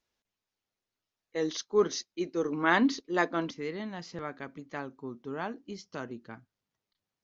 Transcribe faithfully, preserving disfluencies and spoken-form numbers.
Els kurds i turcmans la consideren la seva capital cultural històrica.